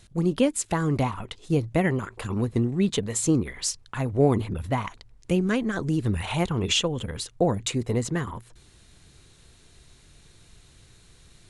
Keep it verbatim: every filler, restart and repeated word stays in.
When he gets found out, he had better not come within reach of the seniors. I warn him of that. They might not leave him a head on his shoulders or a tooth in his mouth.